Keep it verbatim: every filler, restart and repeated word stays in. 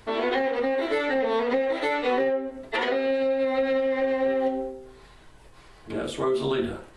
Yes, Rosalita.